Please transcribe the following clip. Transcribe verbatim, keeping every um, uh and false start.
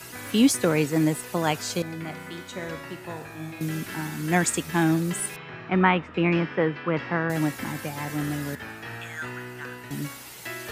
few stories in this collection that feature people in um, nursing homes and my experiences with her and with my dad when they were